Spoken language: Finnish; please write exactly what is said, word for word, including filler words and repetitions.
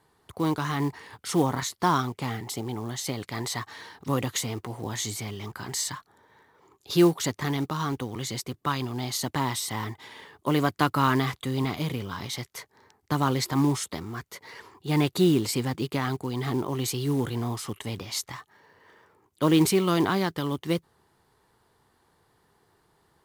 kuinka hän suorastaan käänsi minulle selkänsä voidakseen puhua Gisellen kanssa. Hiukset hänen pahantuulisesti painuneessa päässään olivat takaa nähtyinä erilaiset, tavallista mustemmat, ja ne kiilsivät ikään kuin hän olisi juuri noussut vedestä. Olin silloin ajatellut vettä